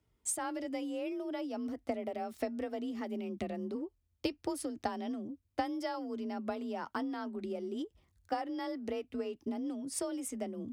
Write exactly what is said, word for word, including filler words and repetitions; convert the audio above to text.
ಸಾವಿರದ ಏಳುನೂರ ಎಂಬತ್ತೆರಡರ ಫೆಬ್ರವರಿ ಹದಿನೆಂಟರಂದು ಟಿಪ್ಪು ಸುಲ್ತಾನನು ತಂಜಾವೂರಿನ ಬಳಿಯ ಅನ್ನಾಗುಡಿಯಲ್ಲಿ ಕರ್ನಲ್ ಬ್ರೇತ್ವೇಯ್ಟ್‌ನನ್ನು ಸೋಲಿಸಿದನು.